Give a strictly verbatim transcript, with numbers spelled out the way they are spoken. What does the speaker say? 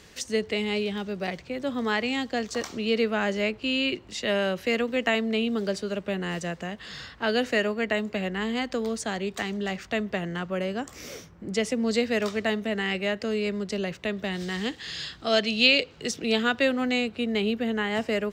देते हैं यहाँ पे बैठ के। तो हमारे यहाँ कल्चर ये रिवाज है कि फेरों के टाइम नहीं मंगलसूत्र पहनाया जाता है। अगर फेरों के टाइम पहना है तो वो सारी टाइम लाइफ टाइम पहनना पड़ेगा। जैसे मुझे फेरों के टाइम पहनाया गया तो ये मुझे लाइफ टाइम पहनना है। और ये इस यहाँ पे उन्होंने कि नहीं पहनाया फेरों